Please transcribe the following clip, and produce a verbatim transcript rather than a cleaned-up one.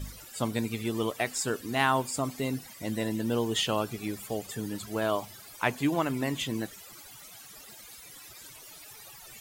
So I'm going to give you a little excerpt now of something, and then in the middle of the show I'll give you a full tune as well. I do want to mention that